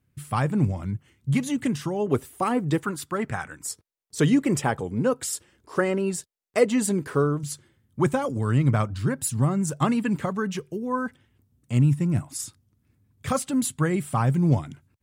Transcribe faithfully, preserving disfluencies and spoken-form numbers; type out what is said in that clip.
five in one gives you control with five different spray patterns, so you can tackle nooks, crannies, edges, and curves without worrying about drips, runs, uneven coverage, or anything else. Custom Spray five in one.